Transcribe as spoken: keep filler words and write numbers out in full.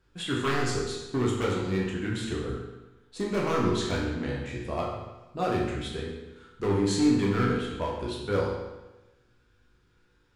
Mister Francis, who was presently introduced to her, seemed a harmless kind of man, she thought, not interesting, though he seemed in earnest about this bill.